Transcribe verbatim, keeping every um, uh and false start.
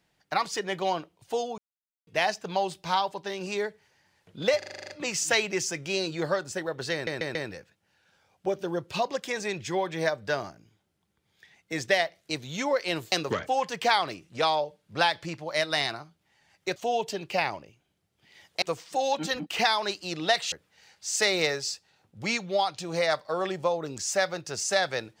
And I'm sitting there going, fool, that's the most powerful thing here. Let me say this again. You heard the state representative. What the Republicans in Georgia have done is that if you are in, in the right. Fulton County, y'all, black people, Atlanta, if Fulton County, and the Fulton mm-hmm. County election says we want to have early voting seven to seven,